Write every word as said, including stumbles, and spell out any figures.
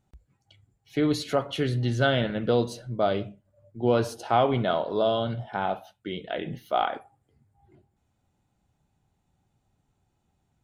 Few structures designed and built by Guastavino alone have been identified.